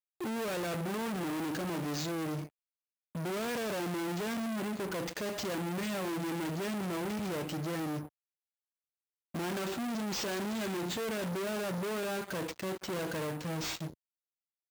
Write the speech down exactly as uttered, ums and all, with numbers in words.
Ua la bluu linaonekana vizuri. Duara la manjano liko katikati ya mmea wenye majani mawili ya kijani. Mwanafunzi msanii amechora duara bora katikati ya karatasi.